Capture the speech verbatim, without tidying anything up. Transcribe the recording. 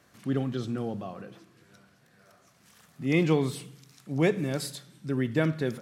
We don't just know about it. The angels witnessed the redemptive